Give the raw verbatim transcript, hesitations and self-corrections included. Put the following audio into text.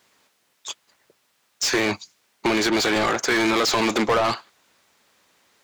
Sí, buenísima serie, ahora estoy viendo la segunda temporada.